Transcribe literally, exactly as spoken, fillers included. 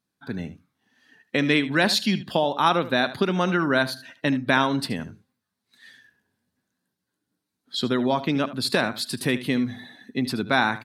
happening. And they rescued Paul out of that, put him under arrest, and bound him. So they're walking up the steps to take him into the back.